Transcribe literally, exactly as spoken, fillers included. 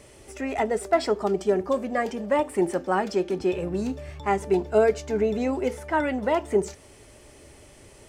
Ministry and the Special Committee on COVID nineteen Vaccine Supply, J K J A V, has been urged to review its current vaccines